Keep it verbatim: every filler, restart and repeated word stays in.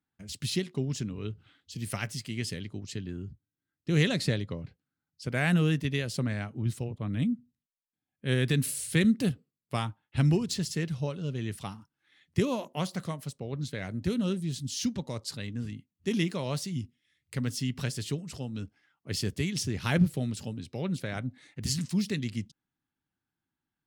specielt gode til noget, så de faktisk ikke er særlig gode til at lede. Det er jo heller ikke særlig godt. Så der er noget i det der, som er udfordrende, ikke? Øh, den femte var, have mod til at sætte holdet og vælge fra. Det var os, der kom fra sportens verden. Det var noget, vi var sådan super godt trænet i. Det ligger også i, kan man sige, præstationsrummet, og i særdeleshed i high-performance-rummet i sportens verden, at det er sådan fuldstændig